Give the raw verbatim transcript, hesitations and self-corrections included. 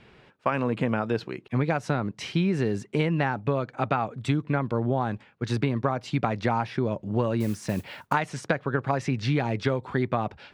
finally came out this week. And we got some teases in that book about Duke Number One, which is being brought to you by Joshua Williamson. I suspect we're going to probably see G I. Joe creep up